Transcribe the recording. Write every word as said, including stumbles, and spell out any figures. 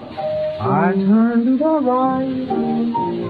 I turn to the right.